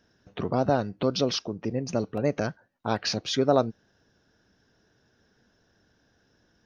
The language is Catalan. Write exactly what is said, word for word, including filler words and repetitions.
Trobada en tots els continents del planeta, a excepció de l'Antàrtida.